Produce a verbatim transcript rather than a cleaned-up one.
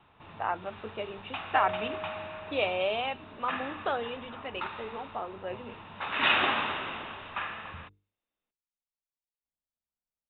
Tava, porque a gente sabe que é uma montanha de diferença João Paulo do Edmilson.